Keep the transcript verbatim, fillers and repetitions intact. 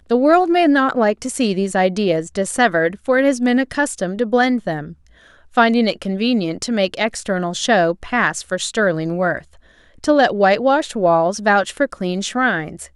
The world may not like to see these ideas dissevered, for it has been accustomed to blend them, finding it convenient to make external show pass for sterling worth, to let whitewashed walls vouch for clean shrines,